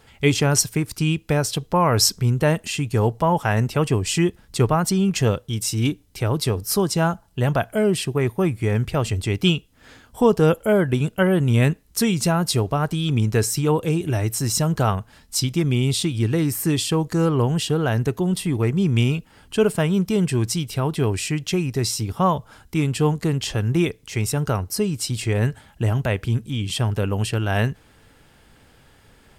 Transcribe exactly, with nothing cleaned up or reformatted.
H S五十 Best Bars 名单是由包含调酒师、酒吧经营者以及调酒作家两百二十位会员票选决定。获得二零二二年最佳酒吧第一名的 C O A 来自香港，其店名是以类似收割龙舌兰的工具为命名，除了反映店主暨调酒师 J 的喜好，店中更陈列全香港最齐全两百瓶以上的龙舌兰。